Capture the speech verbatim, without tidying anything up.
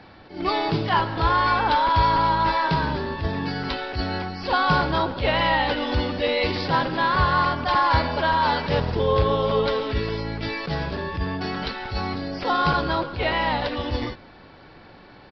Nunca mais, só não quero deixar nada pra depois. Só não quero